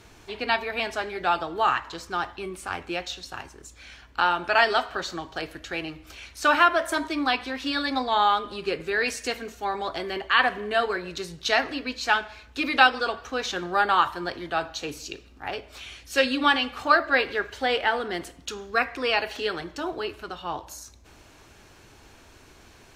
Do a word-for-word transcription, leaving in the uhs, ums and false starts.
You can have your hands on your dog a lot, just not inside the exercises. Um, but I love personal play for training. So how about something like you're heeling along, you get very stiff and formal, and then out of nowhere, you just gently reach down, give your dog a little push and run off and let your dog chase you, right? So you want to incorporate your play elements directly out of heeling. Don't wait for the halts.